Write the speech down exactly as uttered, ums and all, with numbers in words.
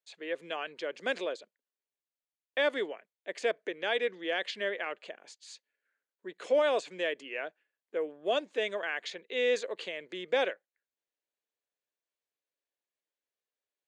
philosophy of non-judgmentalism. Everyone, except benighted reactionary outcasts, recoils from the idea that one thing or action is or can be better.